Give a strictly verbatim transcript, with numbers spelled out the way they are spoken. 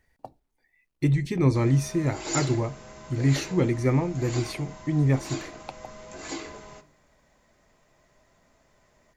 Éduqué dans un lycée à Adoua, il échoue à l'examen d'admission universitaire.